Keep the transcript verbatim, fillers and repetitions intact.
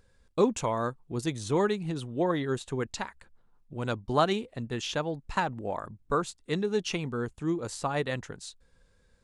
Otar was exhorting his warriors to attack when a bloody and disheveled Padwar burst into the chamber through a side entrance.